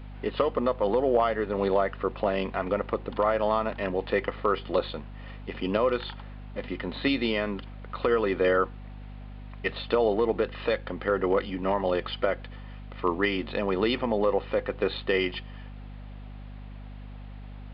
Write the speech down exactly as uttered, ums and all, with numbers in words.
It's opened up a little wider than we like for playing. I'm going to put the bridle on it and we'll take a first listen. If you notice, if you can see the end clearly there, it's still a little bit thick compared to what you normally expect for reeds, and we leave them a little thick at this stage